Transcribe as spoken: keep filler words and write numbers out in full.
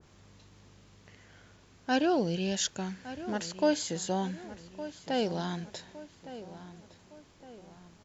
орел и решка морской сезон таиланд